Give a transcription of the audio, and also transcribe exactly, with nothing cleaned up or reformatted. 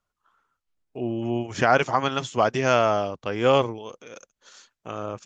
ومش عارف عمل نفسه بعديها طيار و... آه،